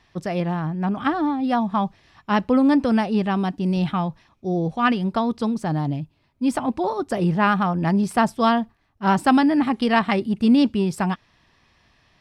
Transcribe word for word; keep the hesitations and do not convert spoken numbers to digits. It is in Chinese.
在啦，那啊要好啊，不论俺都那伊拉嘛的呢好，哦花莲高中啥的呢？你说不在啦好，那你啥说啊？什么人还给啦还一点呢比上啊？